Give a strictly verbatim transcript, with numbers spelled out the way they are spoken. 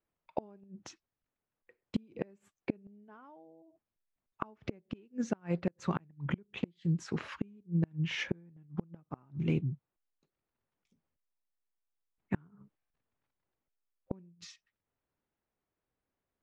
Und die ist genau auf der Gegenseite zu einem glücklichen, zufriedenen, schönen, wunderbaren Leben. Ja. Und